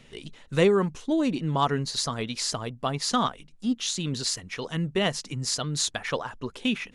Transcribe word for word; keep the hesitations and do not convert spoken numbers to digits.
They are employed in modern society side by side. Each seems essential and best in some special application.